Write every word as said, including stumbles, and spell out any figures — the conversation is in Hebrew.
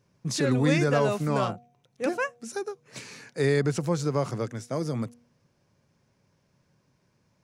של וויד על האופנוע. יפה. בסדר. בסופו של דבר, חבר הכנסת האוזר,